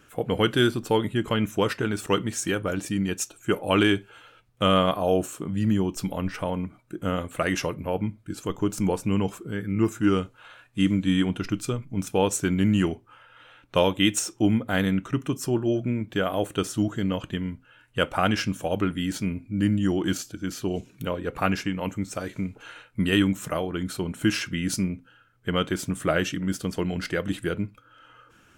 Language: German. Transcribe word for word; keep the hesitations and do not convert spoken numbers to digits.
Ich habe mir heute sozusagen hier kann ich vorstellen, es freut mich sehr, weil sie ihn jetzt für alle äh, auf Vimeo zum Anschauen äh, freigeschalten haben. Bis vor kurzem war es nur noch äh, nur für eben die Unterstützer, und zwar Zeninho. Da geht es um einen Kryptozoologen, der auf der Suche nach dem japanischen Fabelwesen Ninjo ist. Das ist so, ja, japanische, in Anführungszeichen, Meerjungfrau oder so ein Fischwesen. Wenn man dessen Fleisch eben isst, dann soll man unsterblich werden.